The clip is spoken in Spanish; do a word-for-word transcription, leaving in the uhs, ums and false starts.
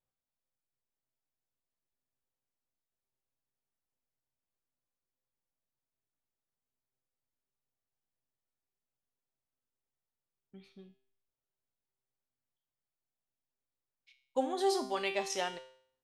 Ujú. ¿Cómo se supone que hacían?